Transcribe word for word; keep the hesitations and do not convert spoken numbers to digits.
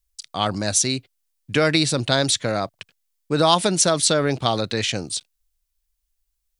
are messy, dirty, sometimes corrupt, with often self-serving politicians.